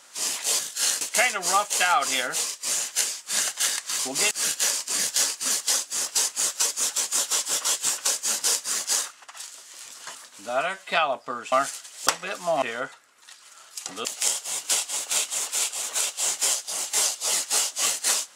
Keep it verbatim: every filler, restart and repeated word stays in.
kind of roughed out here. We'll get... Got our calipers. A little bit more here. A little